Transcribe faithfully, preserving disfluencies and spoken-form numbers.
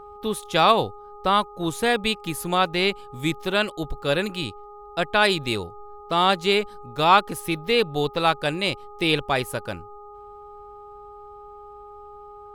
तुस चाहो तां कुसै बी किसमा दे वितरण उपकरण गी हटाई देओ तां जे गाह्‌क सिद्धे बोतला कन्नै तेल पाई सकन।